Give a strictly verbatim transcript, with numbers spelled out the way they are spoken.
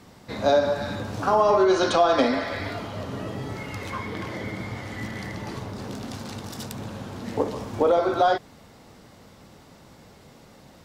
Uh, how are we with the timing? What, what I would like